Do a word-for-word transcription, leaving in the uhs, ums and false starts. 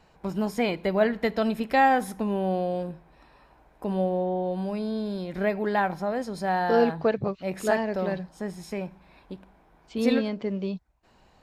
pues no sé, te vuelve, te tonificas como, como muy regular, ¿sabes? O Todo el sea, cuerpo, claro, exacto, claro. sí, sí, sí. Y, Sí, sí lo- entendí.